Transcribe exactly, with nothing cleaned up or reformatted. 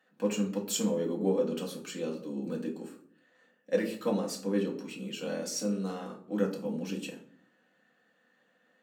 po czym podtrzymał jego głowę do czasu przyjazdu medyków. Erich Komas powiedział później, że Senna uratował mu życie.